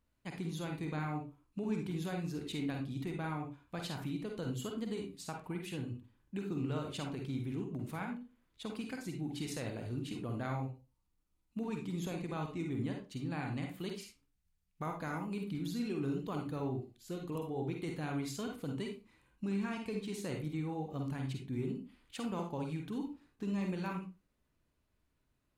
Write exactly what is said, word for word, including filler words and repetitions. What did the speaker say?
Nhà kinh doanh thuê bao, mô hình kinh doanh dựa trên đăng ký thuê bao và trả phí theo tần suất nhất định subscription được hưởng lợi trong thời kỳ virus bùng phát, trong khi các dịch vụ chia sẻ lại hứng chịu đòn đau. Mô hình kinh doanh thuê bao tiêu biểu nhất chính là Netflix. Báo cáo nghiên cứu dữ liệu lớn toàn cầu The Global Big Data Research phân tích mười hai kênh chia sẻ video âm thanh trực tuyến, trong đó có YouTube, từ ngày mười lăm